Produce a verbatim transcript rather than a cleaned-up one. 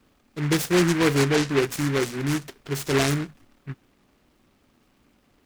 In this way he was able to achieve a unique crystalline